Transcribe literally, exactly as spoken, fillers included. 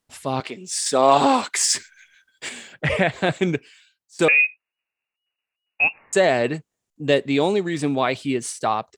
fucking sucks. And so said that the only reason why he has stopped